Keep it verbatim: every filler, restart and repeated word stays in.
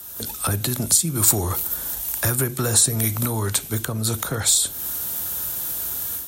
I didn't see before. Every blessing ignored becomes a curse.